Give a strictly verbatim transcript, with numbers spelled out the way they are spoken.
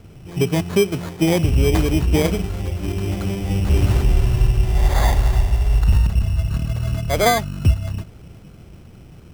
Defensive, it's scared, it's very very scared. Ada?